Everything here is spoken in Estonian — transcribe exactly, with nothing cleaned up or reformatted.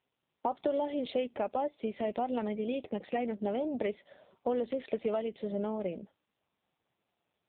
Abdullahi Sheikh Abbasi sai parlamendi liikmeks läinud novembris, olles ühtlasi valitsuse noorim.